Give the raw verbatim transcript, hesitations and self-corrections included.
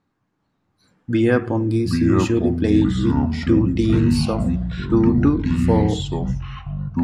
Beer pong is usually played with two teams of two to four.